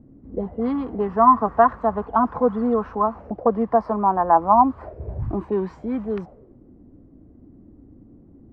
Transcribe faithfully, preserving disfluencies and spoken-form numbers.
Et puis, les gens repartent avec un produit au choix. On ne produit pas seulement la lavande, on fait aussi des